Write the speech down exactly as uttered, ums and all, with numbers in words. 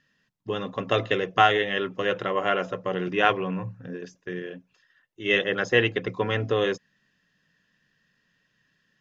Bueno, con tal que le paguen, él podía trabajar hasta para el diablo, ¿no? Este, y en la serie que te comento es